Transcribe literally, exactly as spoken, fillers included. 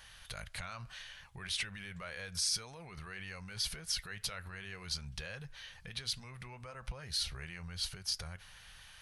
dot com. We're distributed by Ed Silla with Radio Misfits. Great Talk Radio isn't dead. It just moved to a better place. Radio Misfits dot com.